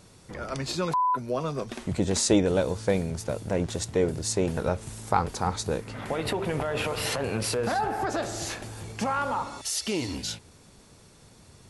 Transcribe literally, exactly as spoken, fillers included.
I mean, she's only f***ing one of them. You could just see the little things that they just do with the scene. They're fantastic. Why are you talking in very short sentences? Emphasis! Drama! Skins.